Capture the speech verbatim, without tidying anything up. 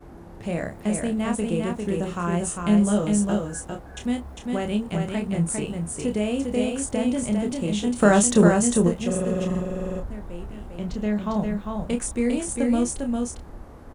pair as they navigated through the highs and lows of wedding and pregnancy. Today, they extend an invitation for us to witness the joy into their home, experience the most